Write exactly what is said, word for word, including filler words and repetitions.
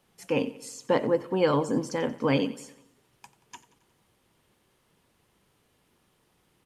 skates, but with wheels instead of blades.